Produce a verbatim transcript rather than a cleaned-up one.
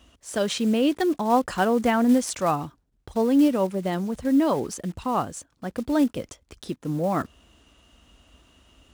So she made them all cuddle down in the straw, pulling it over them with her nose and paws like a blanket to keep them warm.